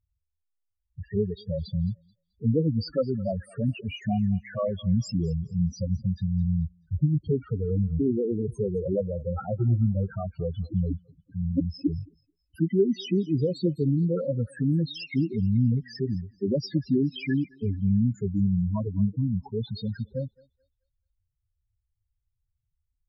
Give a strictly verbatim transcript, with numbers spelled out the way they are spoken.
The favorite specimen was really discovered by French astronomer Charles Messier in seventeen seventy-nine. I think he paid for the ring. He was really good for it. I love that guy. I didn't even like hockey. I just made Messier. fifty-eighth Street is also the number of a famous street in New York City. The West fifty-eighth Street is known for being in the heart of one point, of course, in Central Park.